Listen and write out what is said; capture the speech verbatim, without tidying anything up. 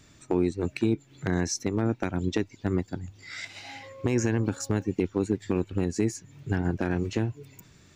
فویضان کی استعمال در اینجا دیده میتونید. میگذاریم به قسمت دپوزیت فرودگاه عزیز. در اینجا